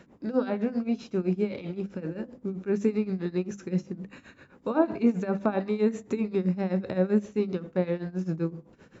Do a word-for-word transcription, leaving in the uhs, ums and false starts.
No, I don't wish to hear any further. We're proceeding to the next question. What is the funniest thing you have ever seen your parents do?